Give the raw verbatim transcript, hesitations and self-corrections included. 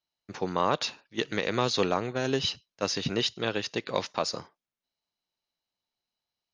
Im Tempomat wird mir immer so langweilig, dass ich nicht mehr richtig aufpasse.